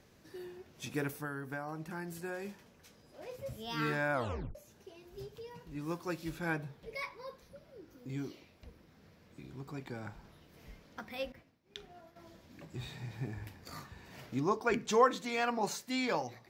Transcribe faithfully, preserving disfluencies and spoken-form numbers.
Did you get it for Valentine's Day? Yeah. Yeah. Candy here? You look like you've had. We got more candy. You. You look like a. A pig. You look like George the Animal Steele.